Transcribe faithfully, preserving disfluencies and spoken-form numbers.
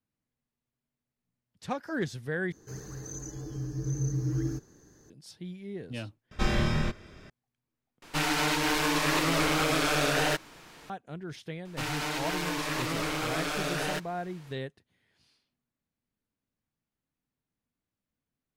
Tucker is very... He is. Yeah. I understand that his audience is attracted to somebody that